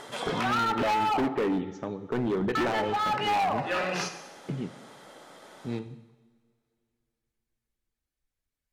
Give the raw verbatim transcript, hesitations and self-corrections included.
Đang cuối kỳ xong rồi có nhiều deadline phải làm. Ừ.